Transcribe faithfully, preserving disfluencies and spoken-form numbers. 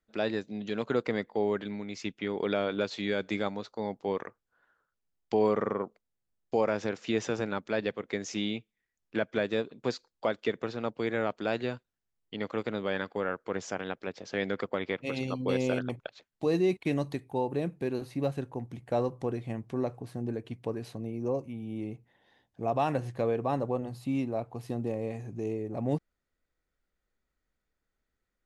playas. Yo no creo que me cobre el municipio o la, la ciudad, digamos, como por, por, por hacer fiestas en la playa, porque en sí la playa, pues cualquier persona puede ir a la playa y no creo que nos vayan a cobrar por estar en la playa, sabiendo que cualquier persona puede estar en la Eh, playa. Puede que no te cobren, pero sí va a ser complicado, por ejemplo, la cuestión del equipo de sonido y la banda, si es que va a haber banda, bueno, en sí, la cuestión de, de la música.